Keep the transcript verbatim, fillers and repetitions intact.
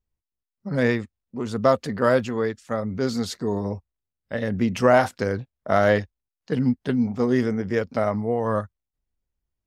I was about to graduate from business school and be drafted. I didn't didn't believe in the Vietnam War.